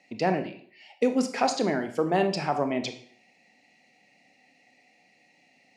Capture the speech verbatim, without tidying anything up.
identity. It was customary for men to have romantic